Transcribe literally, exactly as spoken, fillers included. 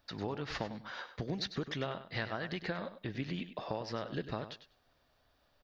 wurde vom Brunsbütteler Heraldiker Willi Horser-Lippert